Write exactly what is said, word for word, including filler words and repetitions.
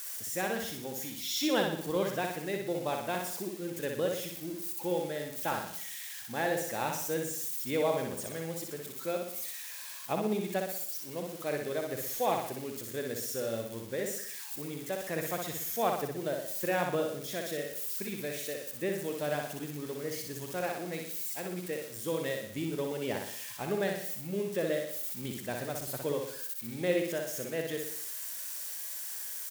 seară și vom fi și mai bucuroși dacă ne bombardați cu întrebări și cu comentarii. Mai ales că astăzi eu am emoții. Am emoții pentru că am un invitat, un om cu care doream de foarte multă vreme să vorbesc, un invitat care face foarte bună treabă în ceea ce privește dezvoltarea turismului românesc și dezvoltarea unei anumite zone din România, anume Muntele Mic. Dacă n-ați fost acolo, merită să mergeți.